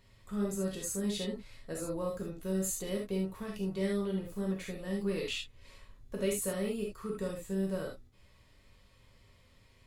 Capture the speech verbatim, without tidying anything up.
crimes legislation as a welcome first step in cracking down on inflammatory language, but they say it could go further.